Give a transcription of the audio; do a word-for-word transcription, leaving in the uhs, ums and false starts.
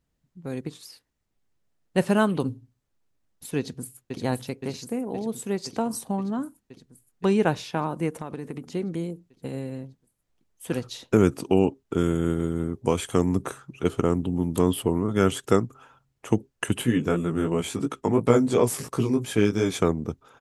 Böyle bir referandum sürecimiz gerçekleşti. O süreçten sonra bayır aşağı diye tabir edebileceğim bir e, süreç. Evet, o eee, başkanlık referandumundan sonra gerçekten çok kötü ilerlemeye başladık. Ama bence asıl kırılım şeyde yaşandı.